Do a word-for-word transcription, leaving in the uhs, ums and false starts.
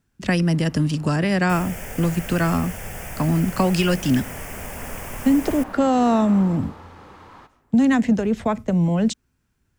Intra imediat în vigoare, era lovitura ca, un, ca o ghilotină. Pentru că noi ne-am fi dorit foarte mult